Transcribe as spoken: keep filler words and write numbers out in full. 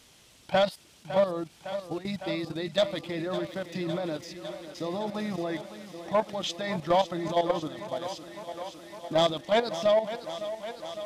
pest bird will eat these, and they defecate every fifteen minutes, so they'll leave like purplish stained droppings all over the place. Now the plant itself,